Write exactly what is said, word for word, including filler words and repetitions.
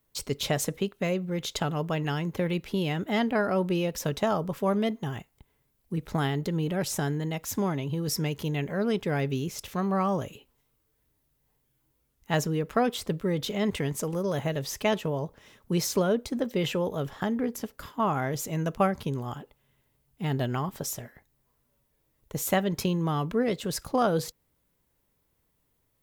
to the Chesapeake Bay Bridge Tunnel by nine thirty p.m. and our O B X hotel before midnight. We planned to meet our son the next morning. He was making an early drive east from Raleigh. As we approached the bridge entrance a little ahead of schedule, we slowed to the visual of hundreds of cars in the parking lot and an officer. The seventeen-mile bridge was closed